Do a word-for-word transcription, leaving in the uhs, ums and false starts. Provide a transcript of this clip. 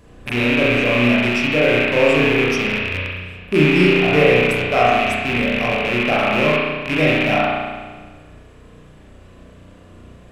Diventa bisogna decidere le cose velocemente. Quindi avere questo tasso di stile autoritario diventa